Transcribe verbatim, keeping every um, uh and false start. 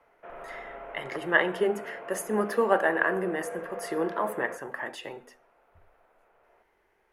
Endlich mal ein Kind, das dem Motorrad eine angemessene Portion Aufmerksamkeit schenkt.